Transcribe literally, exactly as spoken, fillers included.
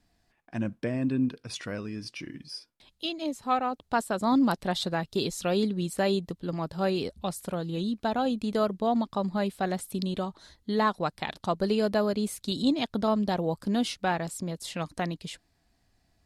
and abandoned Australia's Jews. این اظهارات پس از آن مطرح شده که اسرائیل ویزای دیپلمات‌های استرالیایی برای دیدار با مقام‌های فلسطینی را لغو کرد. قابل یادآوری است که این اقدام در واکنش به رسمیت شناختن کشور